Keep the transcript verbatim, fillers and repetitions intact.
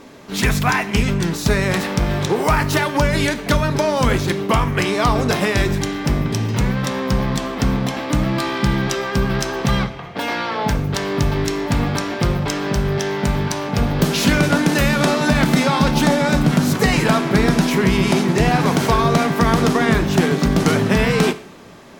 Just like Newton said, watch out where you're going, boys, you bump me on the head. Should've never left the orchard, stayed up in the tree, never fallen from the branches, but hey,